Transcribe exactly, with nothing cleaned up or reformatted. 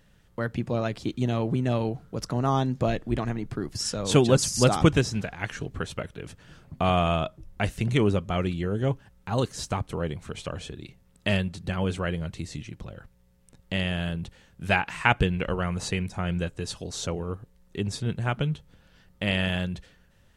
where people are like, you know, we know what's going on, but we don't have any proofs. So, so let's stop. let's put this into actual perspective. Uh, I think it was about a year ago, Alex stopped writing for Star City and now is writing on T C G Player. And that happened around the same time that this whole Sower incident happened. And